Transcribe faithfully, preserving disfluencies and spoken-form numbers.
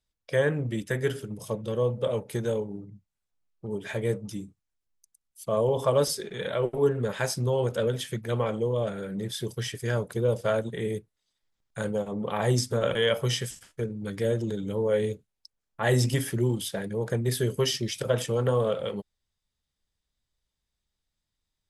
كان بيتاجر في المخدرات بقى وكده و... والحاجات دي. فهو خلاص اول ما حس ان هو ما اتقبلش في الجامعه اللي هو نفسه يخش فيها وكده، فقال ايه، انا عايز بقى ايه اخش في المجال اللي هو ايه، عايز يجيب فلوس. يعني هو كان نفسه يخش ويشتغل شغلانه